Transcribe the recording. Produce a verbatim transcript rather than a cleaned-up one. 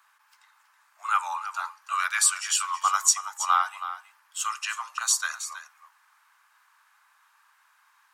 Una volta, dove adesso ci sono palazzi popolari, sorgeva un castello.